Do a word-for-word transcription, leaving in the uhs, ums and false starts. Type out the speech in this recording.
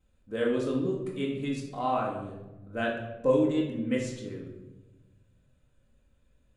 There was a look in his eye that boded mischief.